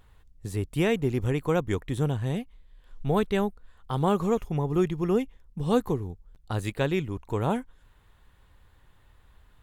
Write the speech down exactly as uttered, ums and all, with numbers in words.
যেতিয়াই ডেলিভাৰী কৰা ব্যক্তিজন আহে, মই তেওঁক আমাৰ ঘৰত সোমাবলৈ দিবলৈ ভয় কৰোঁ। আজিকালি লুট কৰাৰ